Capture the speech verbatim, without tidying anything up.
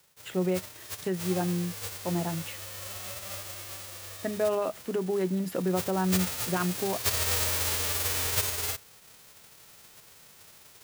člověk přezdívaný Pomeranč. Ten byl v tu dobu jedním z obyvatelem zámku